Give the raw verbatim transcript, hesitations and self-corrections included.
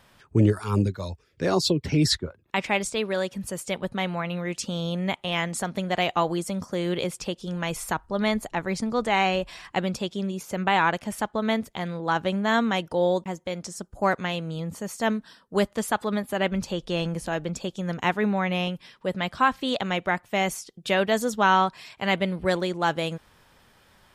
when you're on the go. They also taste good. I try to stay really consistent with my morning routine, and something that I always include is taking my supplements every single day. I've been taking these Symbiotica supplements and loving them. My goal has been to support my immune system with the supplements that I've been taking. So I've been taking them every morning with my coffee and my breakfast. Joe does as well, and I've been really loving